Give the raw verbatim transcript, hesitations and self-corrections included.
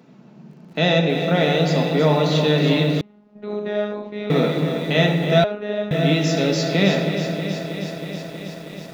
Any friends of yours share it, do them a favor and tell them it's a scam.